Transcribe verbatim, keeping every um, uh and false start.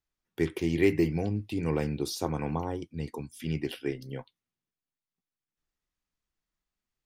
Perché i re dei monti non la indossavano mai nei confini del regno.